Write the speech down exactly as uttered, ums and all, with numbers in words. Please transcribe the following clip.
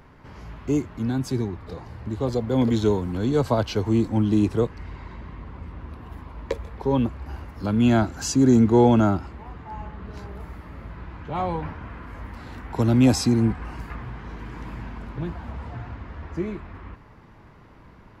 E innanzitutto di cosa abbiamo bisogno? Io faccio qui un litro con la mia siringona. Ciao! Con la mia siringona. Come? Sì!